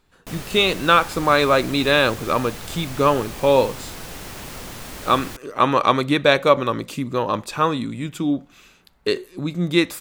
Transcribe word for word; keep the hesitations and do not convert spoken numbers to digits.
You can't knock somebody like me down because I'm going to keep going. Pause. I'm I'm I'm going to get back up and I'm going to keep going. I'm telling you, YouTube, it, we can get